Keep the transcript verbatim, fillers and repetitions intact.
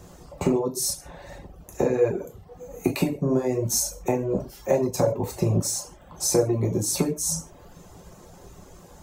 clothes, uh, equipment, and any type of things selling in the streets.